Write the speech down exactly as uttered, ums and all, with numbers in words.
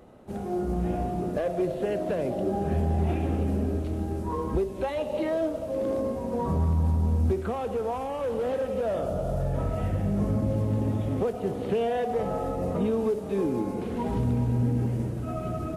And we say thank you. We thank you because you've already done what you said you would do.